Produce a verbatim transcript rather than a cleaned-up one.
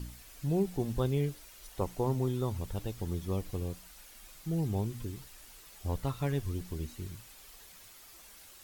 মোৰ কোম্পানীৰ ষ্টকৰ মূল্য হঠাতে কমি যোৱাৰ ফলত মোৰ মনটো হতাশাৰে ভৰি পৰিছিল।